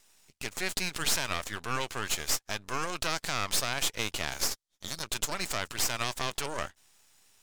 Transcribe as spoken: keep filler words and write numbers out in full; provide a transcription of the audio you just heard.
Get fifteen percent off your Burrow purchase at burrow dot com slash A cast and up to twenty-five percent off outdoor.